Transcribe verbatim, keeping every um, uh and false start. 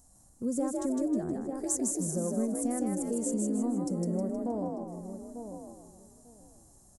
It was after midnight. Christmas was over, and Santa was hastening home to the North Pole.